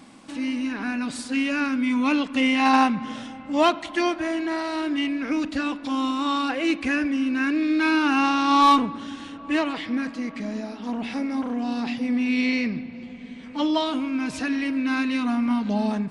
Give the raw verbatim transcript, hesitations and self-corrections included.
فيه على الصيام والقيام واكتبنا من عتقائك من النار برحمتك يا أرحم الراحمين. اللهم سلمنا لرمضان